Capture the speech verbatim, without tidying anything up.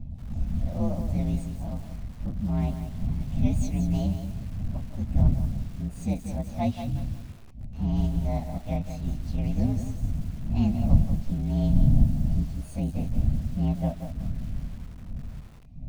all there is of my cursor in there. I'll click on Insert Citation, and uh, I'll go to Jerry Lewis, and I'll look in there, and you can see that now I've got